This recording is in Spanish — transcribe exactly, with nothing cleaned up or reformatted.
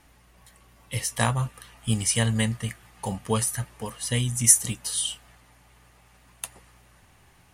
Estaba inicialmente compuesta por seis distritos.